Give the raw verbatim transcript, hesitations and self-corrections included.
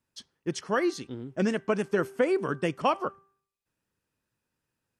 It's crazy. Mm-hmm. And then, if, but if they're favored, they cover.